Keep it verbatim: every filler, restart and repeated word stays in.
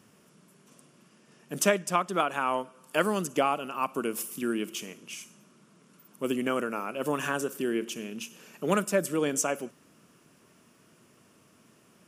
And Ted talked about how everyone's got an operative theory of change. Whether you know it or not, everyone has a theory of change. And one of Ted's really insightful